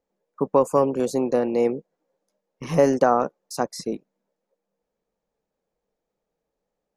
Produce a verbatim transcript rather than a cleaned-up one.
who performed using the name Hilda Saxe.